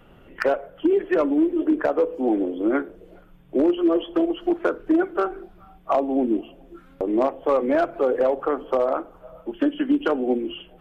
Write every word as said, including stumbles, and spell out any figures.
quinze alunos em cada turma, né? Hoje nós estamos com setenta alunos. A nossa meta é alcançar os cento e vinte alunos.